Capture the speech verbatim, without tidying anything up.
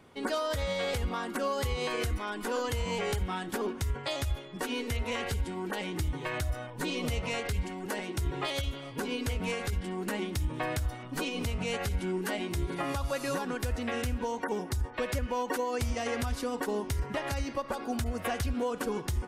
Mandore, mandore, mandore, mando. Eh, dine get you tonight. Dine get you tonight. Eh, dine get you tonight. Dine get you tonight. Makwede wano doti nilimboko. Kwete mboko iya ye mashoko. Daka ipo pa kumuza chimoto.